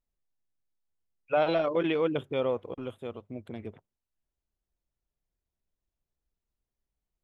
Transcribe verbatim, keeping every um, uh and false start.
لا لا، قول لي قول لي اختيارات، قول لي اختيارات ممكن اجيبها.